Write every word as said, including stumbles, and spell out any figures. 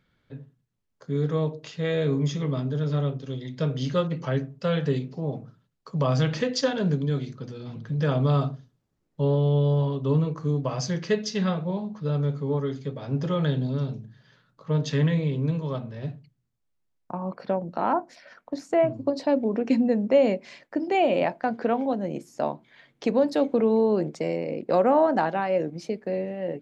그렇게 음식을 만드는 사람들은 일단 미각이 발달돼 있고 그 맛을 캐치하는 능력이 있거든. 근데 아마 어 너는 그 맛을 캐치하고 그다음에 그거를 이렇게 만들어내는 그런 재능이 있는 것 같네. 아, 그런가? 글쎄, 음, 그건 잘 모르겠는데, 근데 약간 그런 거는 있어. 기본적으로 이제 여러 나라의 음식을